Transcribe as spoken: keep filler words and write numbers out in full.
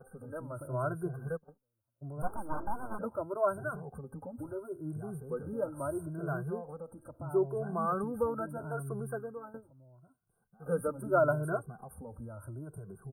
मसवाड़ के घर कमरो आहे ना उनमें एडी बड़ी अलमारी ॾिनल आहे जो को माण्हू बि उन जे अंदर सुम्ही सघंदो आहे। गजब जी ॻाल्हि आहे न।